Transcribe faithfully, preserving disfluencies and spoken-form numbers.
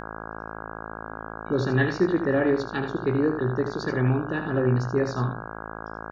Los análisis literarios han sugerido que el texto se remonta a la dinastía Song.